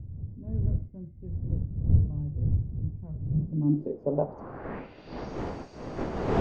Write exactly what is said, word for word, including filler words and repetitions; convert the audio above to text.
No representative clips provided, and character semantics are left.